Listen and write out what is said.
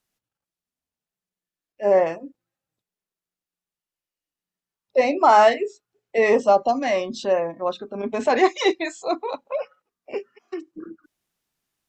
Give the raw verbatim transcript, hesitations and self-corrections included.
É, tem mais. Exatamente, é. Eu acho que eu também pensaria isso.